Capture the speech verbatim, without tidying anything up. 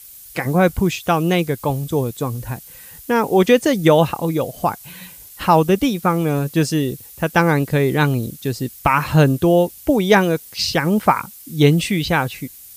赶快 push 到那个工作的状态。那我觉得这有好有坏。好的地方呢，就是它当然可以让你就是把很多不一样的想法延续下去，